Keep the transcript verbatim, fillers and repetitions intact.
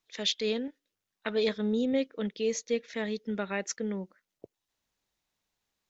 verstehen, aber ihre Mimik und Gestik verrieten bereits genug.